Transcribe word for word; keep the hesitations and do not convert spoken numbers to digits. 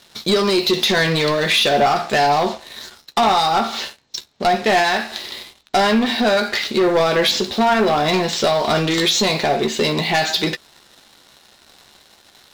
you'll need to turn your shutoff valve off, like that. Unhook your water supply line. This is all under your sink, obviously, and it has to be